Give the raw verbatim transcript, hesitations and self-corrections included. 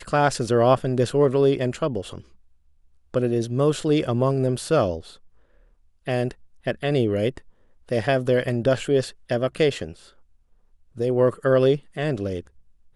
Classes are often disorderly and troublesome, but it is mostly among themselves, and, at any rate, they have their industrious avocations. They work early and late,